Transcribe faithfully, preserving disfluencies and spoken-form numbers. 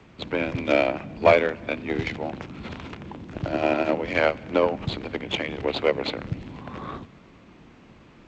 has been uh, lighter than usual. Uh, we have no significant changes whatsoever, sir.